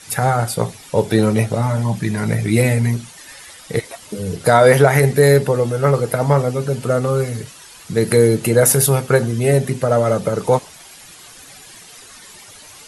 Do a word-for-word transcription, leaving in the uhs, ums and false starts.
Chazos, opiniones van, opiniones vienen. Este, cada vez la gente, por lo menos lo que estábamos hablando temprano, de, de que quiere hacer sus emprendimientos y para abaratar costos.